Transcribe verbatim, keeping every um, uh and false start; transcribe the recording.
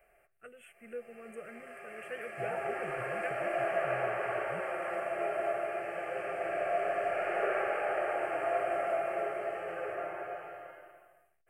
alle Spiele, wo man so angeht, dann wahrscheinlich auch